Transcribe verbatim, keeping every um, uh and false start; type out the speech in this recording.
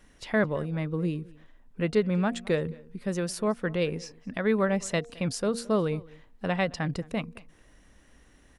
Terrible, you may believe, but it did me much good, because it was sore for days, and every word I said came so slowly that I had time to think.